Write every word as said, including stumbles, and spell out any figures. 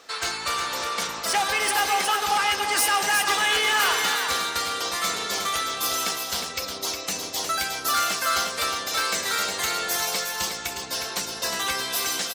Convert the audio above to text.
Seu filho está voltando morrendo de saudade, manhã.